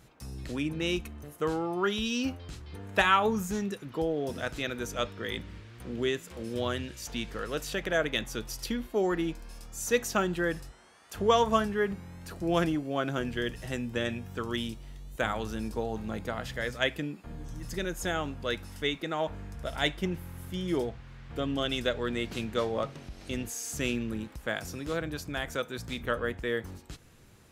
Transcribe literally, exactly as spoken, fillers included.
we make three thousand gold at the end of this upgrade with one steed card. Let's check it out again. So it's two forty, six hundred, twelve hundred, twenty-one hundred, and then three thousand gold. My gosh, guys, I can, it's gonna sound like fake and all, but I can feel the money that we're making go up insanely fast. Let me go ahead and just max out this speed cart right there.